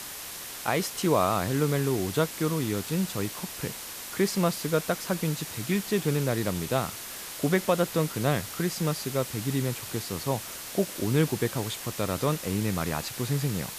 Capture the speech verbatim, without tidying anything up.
아이스티와 헬로멜로 오작교로 이어진 저희 커플. 크리스마스가 딱 사귄 지 백 일째 되는 날이랍니다. 고백받았던 그날 크리스마스가 백 일이면 좋겠어서 꼭 오늘 고백하고 싶었다라던 애인의 말이 아직도 생생해요.